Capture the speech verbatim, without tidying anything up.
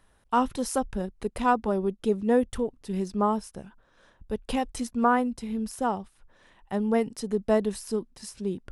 After supper the cowboy would give no talk to his master, but kept his mind to himself, and went to the bed of silk to sleep.